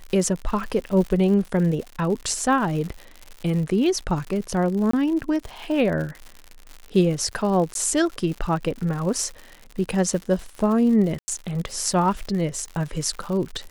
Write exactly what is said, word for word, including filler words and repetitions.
is a pocket opening from the outside, and these pockets are lined with hair. He is called Silky Pocket Mouse because of the fineness and softness of his coat.